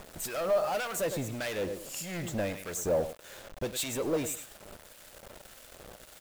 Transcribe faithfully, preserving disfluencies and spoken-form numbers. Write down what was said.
I don't want to say she's made a huge name for herself, but she's at least